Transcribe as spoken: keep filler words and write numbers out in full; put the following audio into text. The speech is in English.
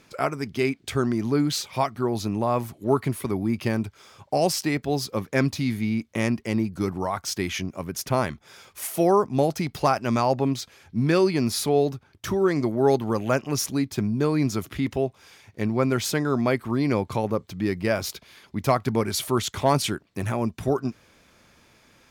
Out of the Gate, Turn Me Loose, Hot Girls in Love, Working for the Weekend, all staples of M T V and any good rock station of its time. Four multi-platinum albums, millions sold, touring the world relentlessly to millions of people. And when their singer Mike Reno called up to be a guest, we talked about his first concert and how important